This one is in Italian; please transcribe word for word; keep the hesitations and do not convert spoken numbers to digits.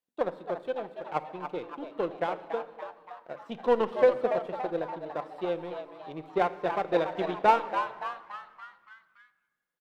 tutta la situazione affinché tutto il cast eh, si conoscesse, facesse delle attività assieme, iniziasse a fare delle attività